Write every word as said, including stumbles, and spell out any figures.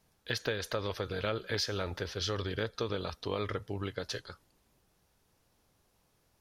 Este estado federal es el antecesor directo de la actual República Checa.